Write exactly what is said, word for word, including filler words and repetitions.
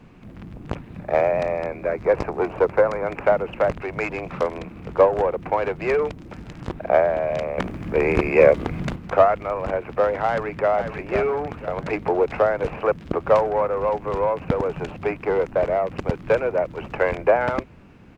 And I guess it was a fairly unsatisfactory meeting from the Goldwater point of view. Uh, the um, Cardinal has a very high regard for you. Some people were trying to slip the Goldwater over also as a speaker at that Al Smith dinner. That was turned down.